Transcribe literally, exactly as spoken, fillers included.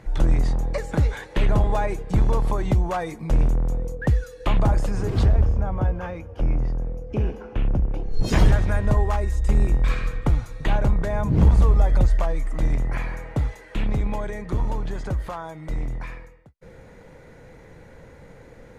Please, they gon' wipe you before you wipe me. Unboxes of checks, not my Nikes. Yeah. That's not no iced tea. Got them bamboozled like I'm Spike Lee. You need more than Google just to find me.